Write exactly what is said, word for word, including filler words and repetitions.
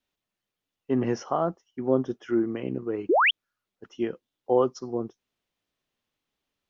In his heart he wanted to remain awake, but he also wanted